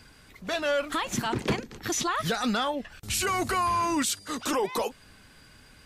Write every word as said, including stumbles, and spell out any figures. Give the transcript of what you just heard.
Ben er. Hi, schat. En? Geslaagd? Ja, nou. Choco's! Krokant.